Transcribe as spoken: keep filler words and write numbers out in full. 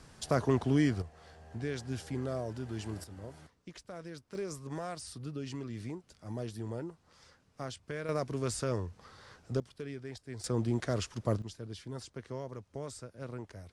Está concluído desde final de dois mil e dezanove e que está desde treze de março de dois mil e vinte, há mais de um ano, à espera da aprovação da portaria da extensão de encargos por parte do Ministério das Finanças para que a obra possa arrancar.